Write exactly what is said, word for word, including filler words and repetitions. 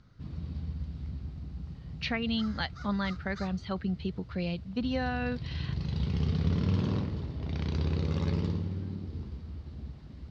Training, like online programs helping people create video.